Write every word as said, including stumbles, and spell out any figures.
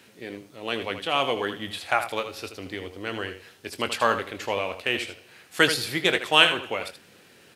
In a language like Java, where you just have to let the system deal with the memory, it's much harder to control allocation. For instance, if you get a client request,